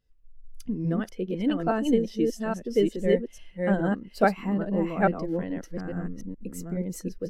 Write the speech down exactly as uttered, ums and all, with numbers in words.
not taking any classes. She just has to visit her. Um, so I had, I had different um, experiences with